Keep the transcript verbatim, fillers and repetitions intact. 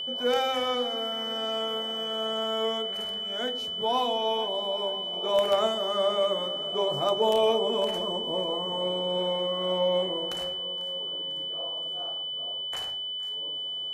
یک بام دارد دو هوا